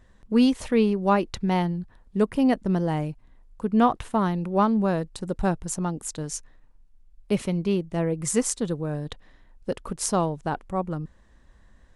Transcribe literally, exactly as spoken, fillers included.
We three white men, looking at the Malay, could not find one word to the purpose amongst us, if indeed there existed a word that could solve that problem.